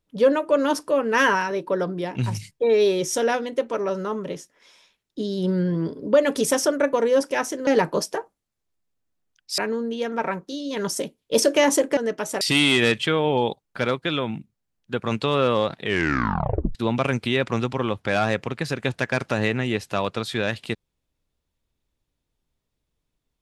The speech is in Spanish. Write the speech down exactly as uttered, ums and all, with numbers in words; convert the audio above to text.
Yo no conozco nada de Colombia, así que solamente por los nombres. Y mm, bueno, quizás son recorridos que hacen de la costa. Serán un día en Barranquilla, no sé. Eso queda cerca de donde pasar. Sí, de hecho, creo que lo de pronto eh, estuvo en Barranquilla de pronto por el hospedaje, porque cerca está Cartagena y está otras ciudades que